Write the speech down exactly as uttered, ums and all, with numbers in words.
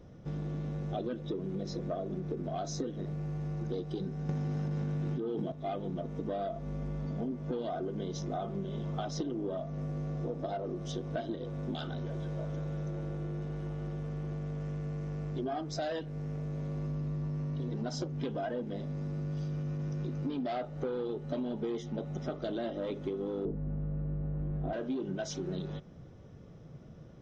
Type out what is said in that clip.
अगरचे उनमें से बाज़ उनके मुआसिर हैं, लेकिन जो मकाम मर्तबा उनको आलम इस्लाम में हासिल हुआ वो बहरहाल उससे पहले माना जा चुका था। इमाम साहब के नस्ब के बारे में इतनी बात तो कमो बेश मुत्तफक अलैह है कि वो अरबी नस्ल नहीं है।